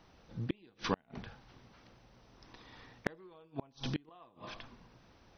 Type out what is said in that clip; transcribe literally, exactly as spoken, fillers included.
be a friend. Everyone wants to be loved.